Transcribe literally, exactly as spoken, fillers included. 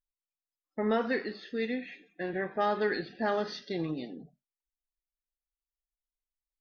Her mother is Swedish and her father is Palestinian.